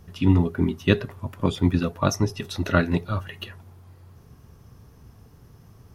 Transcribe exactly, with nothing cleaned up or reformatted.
Консультативного комитета по вопросам безопасности в Центральной Африке.